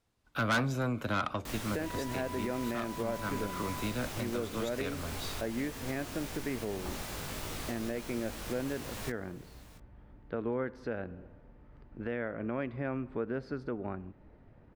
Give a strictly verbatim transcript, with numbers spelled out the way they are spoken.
Abans d'entrar al terme de Castellví, un tram de frontera entre els dos termes. A youth handsome to behold, and making a splendid appearance. The Lord said, "There, anoint him, for this is the one."